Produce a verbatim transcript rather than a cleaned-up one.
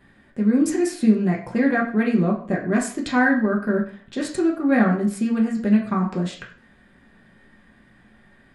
The rooms had assumed that cleared-up, ready look that rests the tired worker just to look around and see what has been accomplished.